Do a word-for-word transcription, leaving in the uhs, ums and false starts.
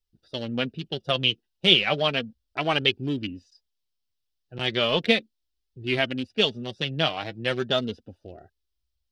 So when, when people tell me, hey, I want to I want to make movies, and I go, okay, do you have any skills? And they'll say, no, I have never done this before.